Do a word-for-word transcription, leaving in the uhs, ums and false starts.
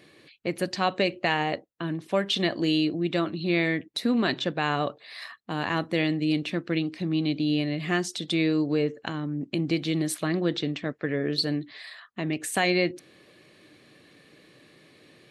It's a topic that, unfortunately, we don't hear too much about uh, out there in the interpreting community, and it has to do with um, Indigenous language interpreters. And I'm excited